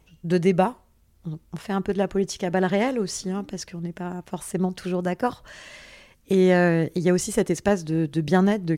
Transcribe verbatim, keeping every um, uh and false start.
de débat. On fait un peu de la politique à balles réelles aussi, hein, parce qu'on n'est pas forcément toujours d'accord. Et il euh, y a aussi cet espace de, de bien-être, de